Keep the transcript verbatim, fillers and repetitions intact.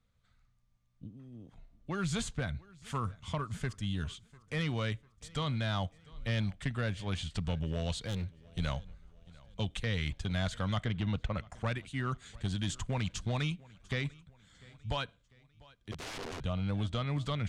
Where's this been for one hundred fifty years? Anyway, it's done now, and congratulations to Bubba Wallace, and, you know, okay to NASCAR. I'm not going to give him a ton of credit here because it is twenty twenty, okay? But it's done, and it was done, and it was done.